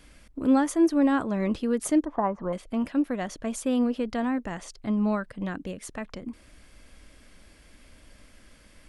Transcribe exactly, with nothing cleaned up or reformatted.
When lessons were not learned, he would sympathize with and comfort us by saying we had done our best and more could not be expected.